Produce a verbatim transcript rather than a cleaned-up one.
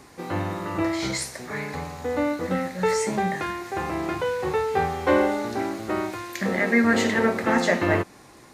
Because she's thriving. And I love seeing that. And everyone should have a project like